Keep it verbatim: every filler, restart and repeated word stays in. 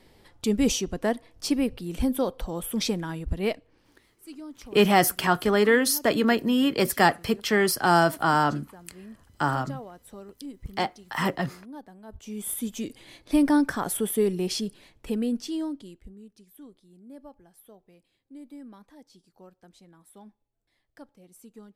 It has calculators that you might need. It's got pictures of um, um, uh, uh,